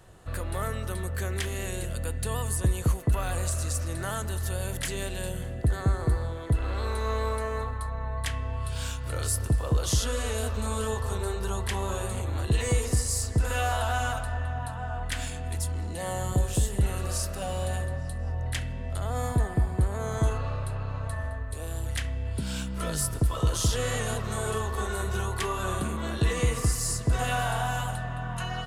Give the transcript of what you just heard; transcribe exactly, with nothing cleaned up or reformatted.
Команда, мы конвейер, я готов за них упасть, если надо, то я в деле. Просто положи одну руку на другую и молись за себя, ведь меня уже не достать. Просто положи одну руку на другую и молись за себя.